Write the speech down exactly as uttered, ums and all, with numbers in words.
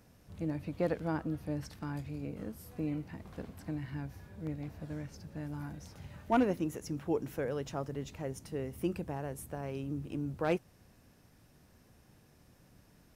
You know, if you get it right in the first five years, the impact that it's going to have really for the rest of their lives. One of the things that's important for early childhood educators to think about as they embrace